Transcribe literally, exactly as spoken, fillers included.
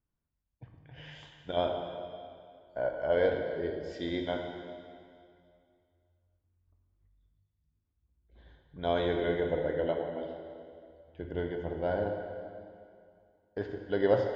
No, a, a ver, eh, sí, no, no, yo creo que es verdad que hablamos mal. Yo creo que es verdad. Es que lo que pasa,